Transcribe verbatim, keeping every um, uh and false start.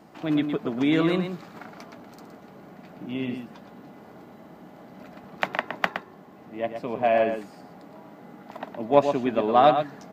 when you put the wheel in, use the axle has a washer with a lug